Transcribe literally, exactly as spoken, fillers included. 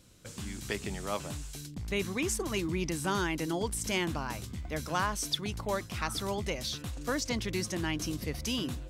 you bake in your oven. They've recently redesigned an old standby, their glass three-quart casserole dish, first introduced in nineteen fifteen.